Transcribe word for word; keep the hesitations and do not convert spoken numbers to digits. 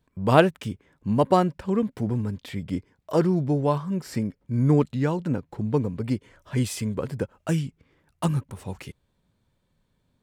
ꯚꯥꯔꯠꯀꯤ ꯃꯄꯥꯟ ꯊꯧꯔꯝ ꯄꯨꯕ ꯃꯟꯇ꯭ꯔꯤꯒꯤ ꯑꯔꯨꯕ ꯋꯥꯍꯪꯁꯤꯡ ꯅꯣꯠ ꯌꯥꯎꯗꯅ ꯈꯨꯝꯕ ꯉꯝꯕꯒꯤ ꯍꯩꯁꯤꯡꯕ ꯑꯗꯨꯗ ꯑꯩ ꯑꯉꯛꯄ ꯐꯥꯎꯈꯤ ꯫